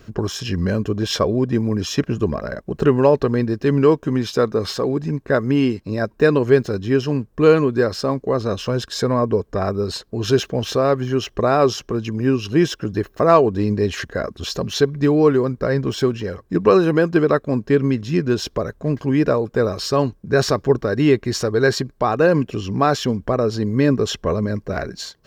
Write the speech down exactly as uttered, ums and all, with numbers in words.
do procedimento de saúde em municípios do Maranhão. O tribunal também determinou que o Ministério da Saúde encaminhe em até noventa dias um plano de ação com as ações que serão adotadas, os responsáveis e os prazos para diminuir os riscos de fraude identificados. Estamos sempre de olho onde está indo o seu dinheiro. E o planejamento deverá conter medidas para concluir a alteração dessa portaria que estabelece parâmetros máximos para as emendas parlamentares.